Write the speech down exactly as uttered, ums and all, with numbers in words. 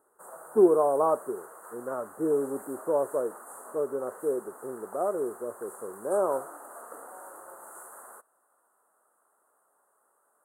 threw it all out there. And now dealing with this, so I was like, so then I said the thing about it is, I said, so now